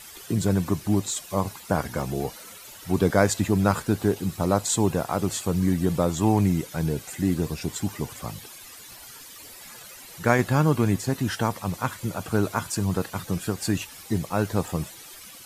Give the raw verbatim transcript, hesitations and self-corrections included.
in seinem Geburtsort Bergamo, wo der geistig Umnachtete im Palazzo der Adelsfamilie Basoni eine pflegerische Zuflucht fand. Gaetano Donizetti starb am achten April achtzehnhundertachtundvierzig im Alter von